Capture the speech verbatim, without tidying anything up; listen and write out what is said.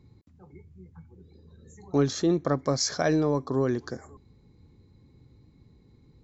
мультфильм про пасхального кролика